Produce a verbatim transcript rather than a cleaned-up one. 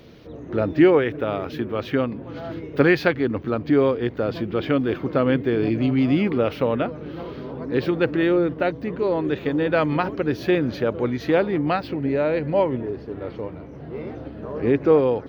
Planteó esta situación, Tresa, que nos planteó esta situación de justamente de dividir la zona. Es un despliegue táctico donde genera más presencia policial y más unidades móviles en la zona. Esto